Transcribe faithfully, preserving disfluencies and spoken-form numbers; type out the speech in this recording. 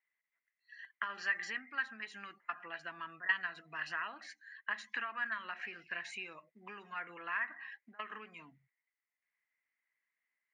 Els exemples més notables de membranes basals es troben en la filtració glomerular del ronyó.